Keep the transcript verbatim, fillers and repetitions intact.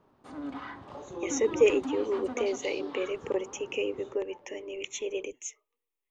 yasabye igihugu guteza imbere politiki y'ibigo bito n'ibiciriritse